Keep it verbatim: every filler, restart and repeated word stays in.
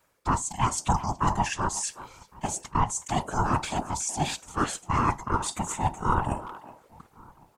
Das erste Obergeschoss ist als dekoratives Sichtfachwerk ausgeführt worden.